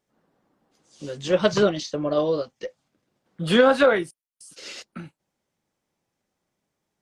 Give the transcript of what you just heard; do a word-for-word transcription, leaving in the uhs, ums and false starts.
じゅうはちどにしてもらおうだって。じゅうはちどがいいっす。